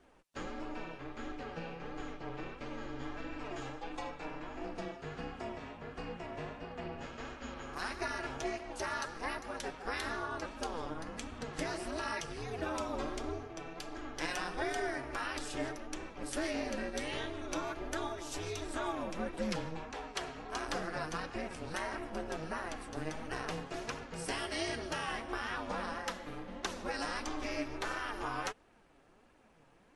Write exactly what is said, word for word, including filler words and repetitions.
Sounded like my wife. Well, I gave my heart.